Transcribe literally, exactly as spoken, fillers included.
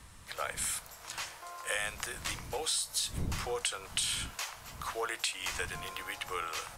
life. And the most important quality that an individual